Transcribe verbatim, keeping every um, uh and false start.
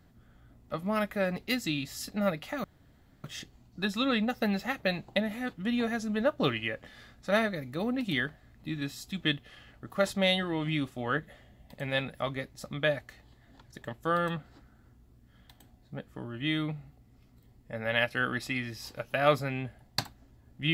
of Monica and Izzy sitting on a couch. There's literally nothing that's happened, and the video hasn't been uploaded yet. So now I've got to go into here, do this stupid request manual review for it, and then I'll get something back to confirm, submit for review, and then after it receives a thousand